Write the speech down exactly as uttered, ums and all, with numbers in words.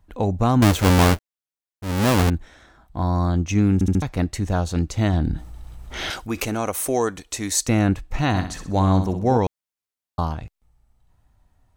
Obama's remark to Millen on June second, two thousand ten. We cannot afford to stand pat while the world lies.